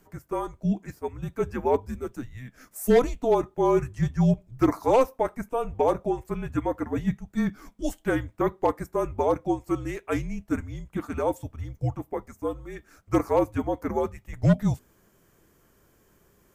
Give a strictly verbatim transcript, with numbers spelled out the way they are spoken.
पाकिस्तान को इस हमले का जवाब देना चाहिए फौरी तौर पर। ये जो दरखास्त पाकिस्तान बार कौंसिल ने जमा करवाई है, क्योंकि उस टाइम तक पाकिस्तान बार कौंसिल ने आईनी तरमीम के खिलाफ सुप्रीम कोर्ट ऑफ पाकिस्तान में दरखास्त जमा करवा दी थी, गो कि